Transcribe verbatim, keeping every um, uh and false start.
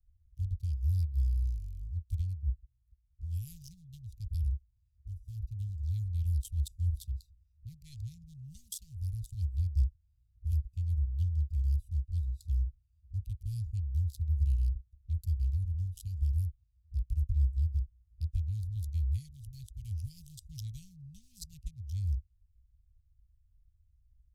Porto Alegre, o trigo, mas o lobo escapará. O forte não reunirá suas forças, e o guerreiro não salvará sua vida. O arqueiro não manterá sua posição, o que corre não se livrará, e o cavaleiro não salvará a própria vida. Até mesmo os guerreiros mais corajosos fugirão nus naquele dia.